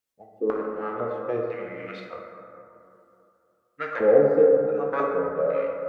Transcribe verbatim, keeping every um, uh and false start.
本当に話し返してみました。なんか温泉のバッグみたいな。